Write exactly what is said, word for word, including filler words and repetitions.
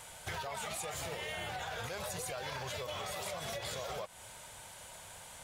J'en suis certain, même si c'est à une hauteur de soixante pour cent ou à